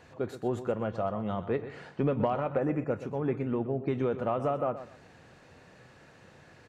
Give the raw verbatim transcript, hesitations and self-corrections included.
को एक्सपोज करना चाह रहा हूं यहाँ पे, जो मैं बारह पहले भी कर चुका हूं, लेकिन लोगों के जो एतराज़ात